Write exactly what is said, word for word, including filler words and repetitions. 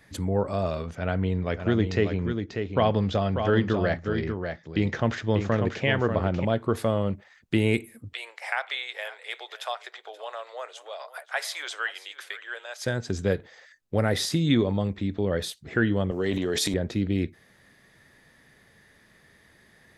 It's more of, and I mean like, really, I mean, taking like really taking problems on problems very directly, on very directly, being comfortable being in front of the camera, behind the, the microphone, being being happy and able to talk to people one-on-one as well. I, I see you as a very unique figure in that sense, is that when I see you among people, or I hear you on the radio or see you on T V,